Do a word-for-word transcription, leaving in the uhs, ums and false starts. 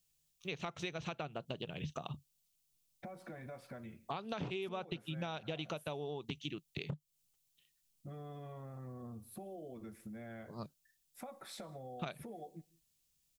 ね、作戦がサタンだったじゃないですか。確かに確かに。あんな平和的なやり方をできるって。うーん、そうですね。はい、作者も、はい、そう